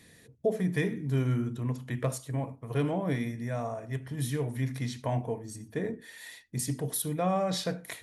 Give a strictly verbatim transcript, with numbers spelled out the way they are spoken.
Profiter de, de notre pays parce que moi, vraiment, il y a, il y a plusieurs villes que j'ai pas encore visitées. Et c'est pour cela, chaque